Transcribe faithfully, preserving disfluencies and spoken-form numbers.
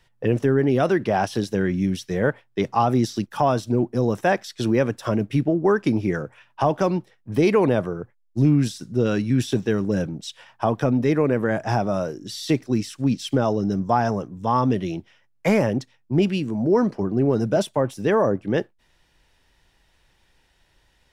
And if there are any other gases that are used there, they obviously cause no ill effects because we have a ton of people working here. How come they don't ever lose the use of their limbs? How come they don't ever have a sickly, sweet smell and then violent vomiting? And maybe even more importantly, one of the best parts of their argument,